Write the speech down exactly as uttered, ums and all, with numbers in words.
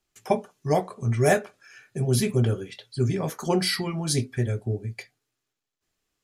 Pop, Rock und Rap im Musikunterricht sowie auf Grundschul-Musikpädagogik.